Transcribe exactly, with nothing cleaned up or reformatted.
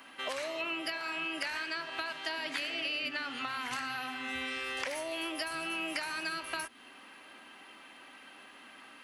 Om Gam Ganapataye Namaha. Om Gam Ganapataye